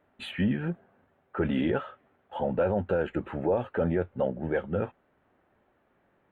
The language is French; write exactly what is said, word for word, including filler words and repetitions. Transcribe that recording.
suivent, Collier prend davantage de pouvoir qu'un lieutenant-gouverneur.